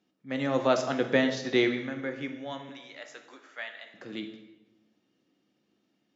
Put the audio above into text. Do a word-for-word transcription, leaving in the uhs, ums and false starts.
Many of us on the bench today remember him warmly as a good friend and colleague.